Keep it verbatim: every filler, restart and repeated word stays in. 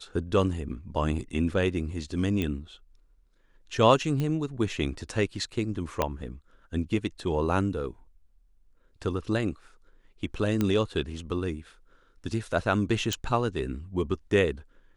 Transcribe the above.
had done him by invading his dominions, charging him with wishing to take his kingdom from him and give it to Orlando, till at length he plainly uttered his belief that if that ambitious paladin were but dead,